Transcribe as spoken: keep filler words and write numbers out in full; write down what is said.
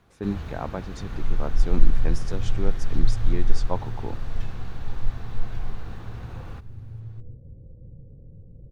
Aufwendig gearbeitete Dekoration im Fenstersturz im Stil des Rokoko.